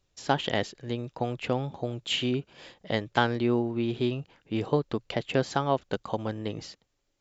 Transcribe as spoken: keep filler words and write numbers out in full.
such as Lee Khoon Choy Ho Ching and Tan Leo Wee Hin we hope to capture some of the common names